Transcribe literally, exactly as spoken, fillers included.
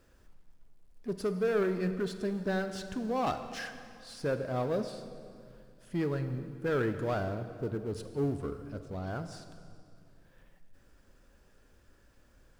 "It's a very interesting dance to watch," said Alice, feeling very glad that it was over at last.